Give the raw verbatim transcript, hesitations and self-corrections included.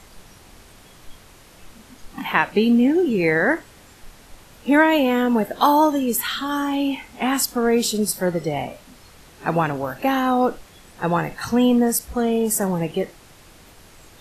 Happy New Year! Here I am with all these high aspirations for the day. I want to work out. I want to clean this place. I want to get